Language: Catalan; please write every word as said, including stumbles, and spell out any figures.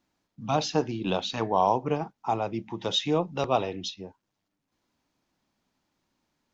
Va cedir la seua obra a la Diputació de València.